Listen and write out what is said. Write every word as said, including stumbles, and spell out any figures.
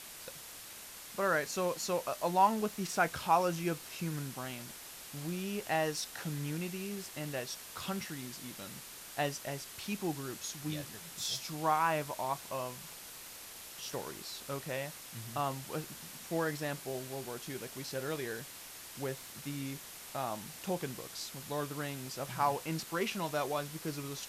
So. But alright, so, so uh, along with the psychology of the human brain, we as communities and as countries even, as as people groups, we yeah, strive off of stories, okay? Mm-hmm. Um, for example, World War Two, like we said earlier, with the um, Tolkien books, with Lord of the Rings, of how inspirational that was because it was